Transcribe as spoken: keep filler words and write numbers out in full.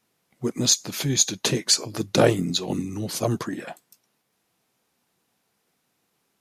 Witnessed the first attacks of the Danes on Northumbria.